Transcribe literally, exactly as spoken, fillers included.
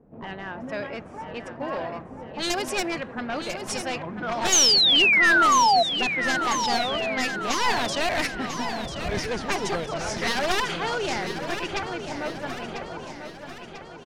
I don't know. So it's it's cool. And I would say I'm here to promote it. It's just like, hey, will you come and represent that show? I'm like, yeah, sure. It's, it's really great. Australia? Hell yeah. Like, I can't really promote something.